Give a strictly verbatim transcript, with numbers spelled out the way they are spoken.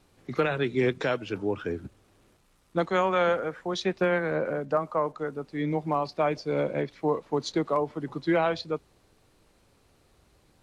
Ik wil eigenlijk uh, Kuipers het woord geven. Dank u wel, uh, voorzitter. Uh, dank ook uh, dat u nogmaals tijd uh, heeft voor, voor het stuk over de cultuurhuizen. Dat